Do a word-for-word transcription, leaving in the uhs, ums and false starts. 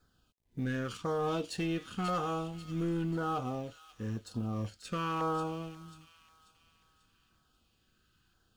מחטיבך מונח אתנחתא.